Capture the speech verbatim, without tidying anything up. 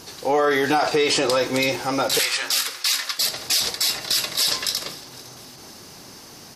Or you're not patient like me. I'm not patient.